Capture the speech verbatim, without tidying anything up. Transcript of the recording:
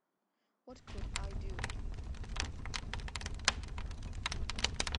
What could I do?